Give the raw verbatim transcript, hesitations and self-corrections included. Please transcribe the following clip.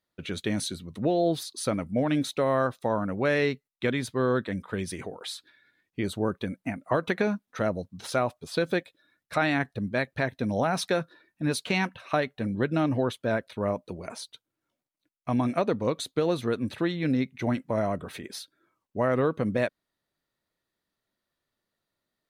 such as Dances with Wolves, Son of Morningstar, Far and Away, Gettysburg, and Crazy Horse. He has worked in Antarctica, traveled the South Pacific, kayaked and backpacked in Alaska, and has camped, hiked, and ridden on horseback throughout the West. Among other books, Bill has written three unique joint biographies, Wyatt Earp and Bat